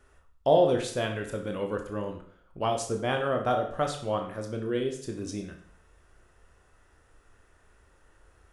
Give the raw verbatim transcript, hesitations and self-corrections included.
All their standards have been overthrown, whilst the banner of that oppressed one has been raised to the zenith.